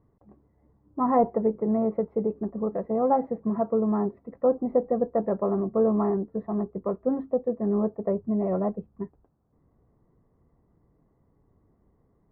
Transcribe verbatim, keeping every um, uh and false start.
Maheettevõtjaid meie seltsi liikmete hulgas ei ole, sest mahepõllumajanduslik tootmisettevõte peab olema Põllumajandusameti poolt tunnustatud ja nõuete täitmine ei ole lihtne.